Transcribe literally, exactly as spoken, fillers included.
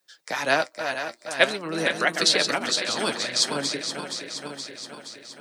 Got up, got up, got up. I haven't even really had breakfast yet, but I'm just going. I just want to get